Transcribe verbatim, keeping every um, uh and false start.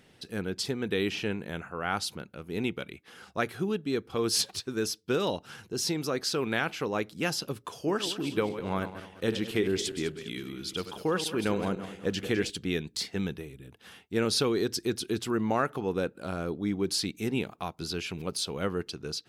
and intimidation and harassment of anybody. Like, who would be opposed to this bill? This seems like so natural. Like, yes, of course we don't want educators to be abused. Of course we don't want educators to be intimidated. You know, so it's it's it's remarkable that uh, we would see any opposition whatsoever to this.